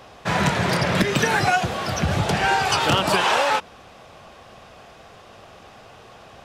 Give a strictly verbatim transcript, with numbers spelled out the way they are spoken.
Johnson.